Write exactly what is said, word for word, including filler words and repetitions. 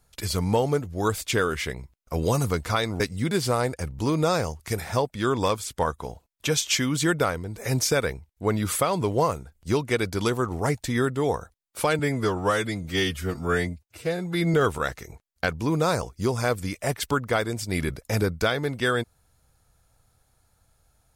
is a moment worth cherishing. A one-of-a-kind that you design at Blue Nile can help your love sparkle. Just choose your diamond and setting. When you found the one, you'll get it delivered right to your door. Finding the right engagement ring can be nerve-wracking. At Blue Nile, you'll have the expert guidance needed and a diamond guarantee.